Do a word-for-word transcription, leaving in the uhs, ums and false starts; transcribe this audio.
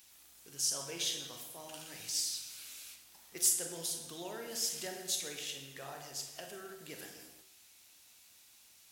for the salvation of a fallen race. It's the most glorious demonstration God has ever given.